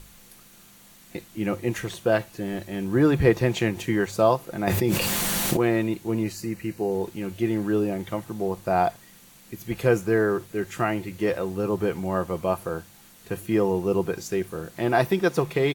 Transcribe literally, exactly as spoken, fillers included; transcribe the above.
you know, introspect and, and really pay attention to yourself. And I think when when you see people, you know, getting really uncomfortable with that, it's because they're they're trying to get a little bit more of a buffer to feel a little bit safer. And I think that's okay.